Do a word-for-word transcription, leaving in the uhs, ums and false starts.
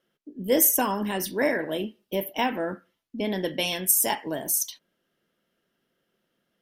This song has rarely, if ever, been in the band's set list.